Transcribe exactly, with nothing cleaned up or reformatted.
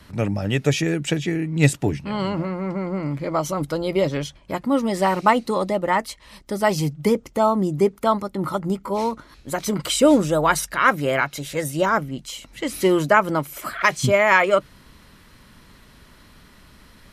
Normalnie to się przecież nie spóźnią. Mm, mm, mm, chyba sam w to nie wierzysz. Jak możemy z arbajtu odebrać, to zaś dyptom i dyptom po tym chodniku, za czym książę łaskawie raczy się zjawić. Wszyscy już dawno w chacie, a ja